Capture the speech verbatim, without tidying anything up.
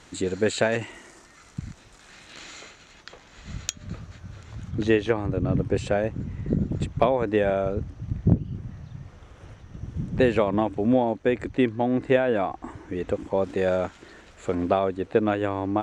chỉ là bé sai dễ dàng thì nó là bé sai chỉ bảo thì để rồi nó phụ mua bé cái tim mong theo vậy vì tôi có thì phần đầu chỉ tên là do